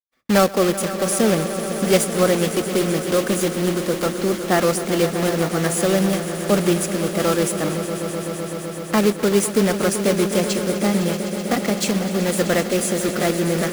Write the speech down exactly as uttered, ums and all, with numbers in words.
На околицях поселень для створення фіктивних доказів нібито тортур та розстрілів мирного населення ординськими терористами. А відповісти на просте дитяче питання, так а чому ви не заберетеся з України на